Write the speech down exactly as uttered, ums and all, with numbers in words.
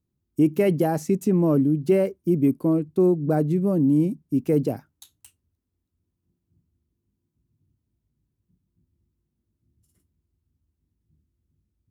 Ìkẹjà City Mall jẹ́ ibì kan tó gbajúmọ̀ ní Ìkẹjà.